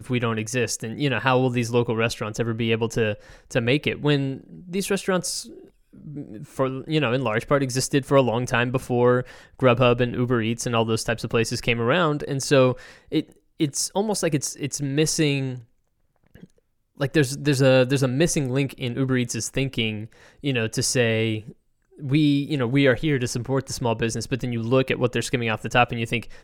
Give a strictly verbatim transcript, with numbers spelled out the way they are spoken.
if we don't exist? And, you know, how will these local restaurants ever be able to to make it when these restaurants, for, you know, in large part existed for a long time before Grubhub and Uber Eats and all those types of places came around? And so it it's almost like it's it's missing, like there's there's a there's a missing link in Uber Eats' thinking, you know, to say, we, you know, we are here to support the small business, but then you look at what they're skimming off the top and you think